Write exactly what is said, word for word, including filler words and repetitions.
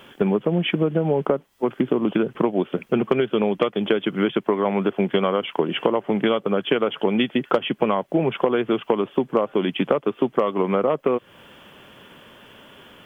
învățământ și vedem care vor fi soluțiile propuse. Pentru că nu este o noutate în ceea ce privește programul de funcționare a școlii. Școala a funcționat în aceleași condiții ca și până acum. Școala este o școală supra-solicitată, supra-aglomerată.